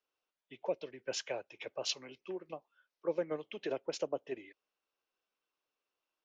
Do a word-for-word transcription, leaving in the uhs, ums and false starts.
I quattro ripescati che passano il turno provengono tutti da questa batteria.